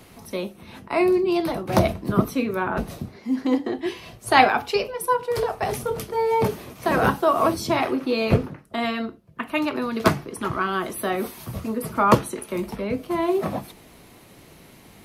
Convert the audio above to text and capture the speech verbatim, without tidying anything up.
See, only a little bit, not too bad. So I've treated myself to a little bit of something, so I thought I would share it with you. um I can get my money back if it's not right, so fingers crossed it's going to be okay.